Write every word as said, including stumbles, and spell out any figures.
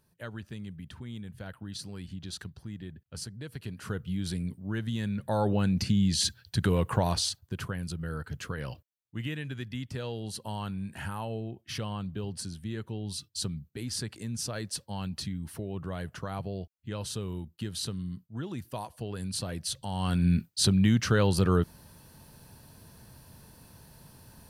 everything in between. In fact, recently he just completed a significant trip using Rivian R one Ts to go across the Transamerica Trail. We get into the details on how Sean builds his vehicles, some basic insights onto four-wheel drive travel. He also gives some really thoughtful insights on some new trails that are